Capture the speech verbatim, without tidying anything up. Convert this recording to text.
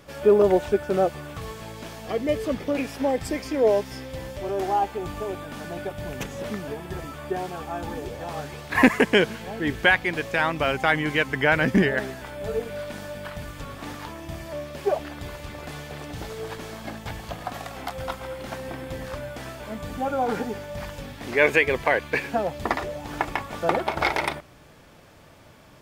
Still level six and up. I've met some pretty smart six-year-olds, but are lacking intelligence. I make up for it. I'm gonna be down that highway at dawn. Be back into town by the time you get the gun in here. I'm together already. You gotta take it apart. Oh. Is that it?